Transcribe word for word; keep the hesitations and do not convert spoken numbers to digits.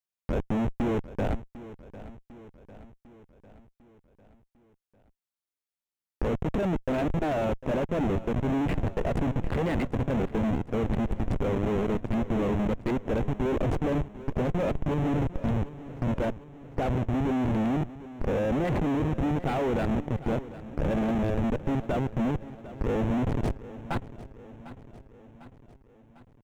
الفكرة ان كمان ثلاثة اللي قدامي مش اصلا متخيل يعني ايه ثلاثة اللي قدامي سواء بيتكس او رودريجو او مبابي. الثلاثة دول اصلا ثلاثة اصلا انت تعب الجيل اليمين ماشي رودريجو متعود على الموقف ده مبابي متعود في النص